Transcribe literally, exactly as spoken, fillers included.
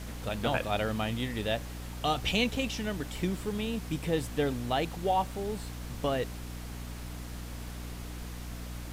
Glad, no, glad I reminded you to do that. Uh, pancakes are number two for me because they're like waffles, but